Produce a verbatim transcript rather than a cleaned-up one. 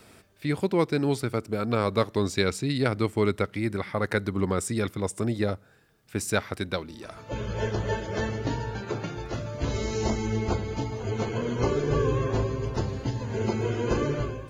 في خطوة وصفت بأنها ضغط سياسي يهدف لتقييد الحركة الدبلوماسية الفلسطينية في الساحة الدولية.